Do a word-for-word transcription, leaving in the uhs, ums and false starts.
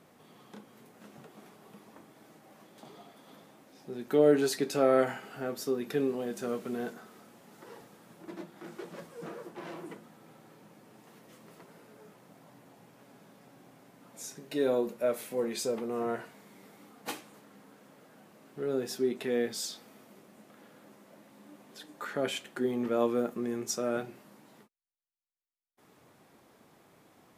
It's a gorgeous guitar. I absolutely couldn't wait to open it. It's a Guild F forty-seven R. Really sweet case. It's crushed green velvet on the inside.